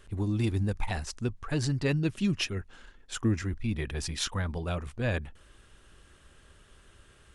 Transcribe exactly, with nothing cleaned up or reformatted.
He will live in the past, the present, and the future, Scrooge repeated as he scrambled out of bed.